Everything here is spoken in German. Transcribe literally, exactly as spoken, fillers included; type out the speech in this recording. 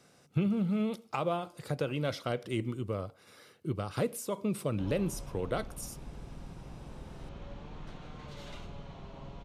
Aber Katharina schreibt eben über, über Heizsocken von Lens Products.